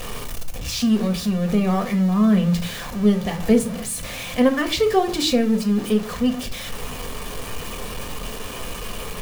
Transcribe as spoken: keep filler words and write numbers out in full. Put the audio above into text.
she or he or they are aligned with that business. And I'm actually going to share with you a quick